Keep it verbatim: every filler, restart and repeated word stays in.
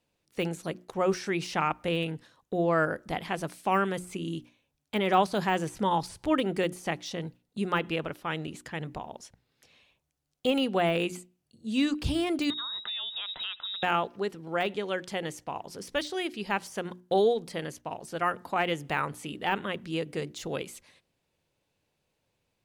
things like grocery shopping or that has a pharmacy, and it also has a small sporting goods section, you might be able to find these kind of balls. Anyways, you can do about with regular tennis balls, especially if you have some old tennis balls that aren't quite as bouncy. That might be a good choice.